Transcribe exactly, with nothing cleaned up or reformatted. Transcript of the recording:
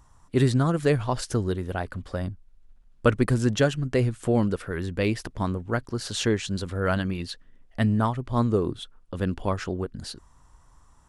It is not of their hostility that I complain, but because the judgment they have formed of her is based upon the reckless assertions of her enemies, and not upon those of impartial witnesses.